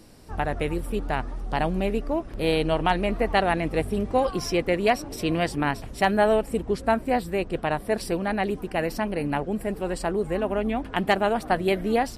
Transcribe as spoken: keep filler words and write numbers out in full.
Para pedir cita para un médico eh, normalmente tardan entre cinco y siete días, si no es más. Se han dado circunstancias de que para hacerse una analítica de sangre en algún centro de salud de Logroño han tardado hasta diez días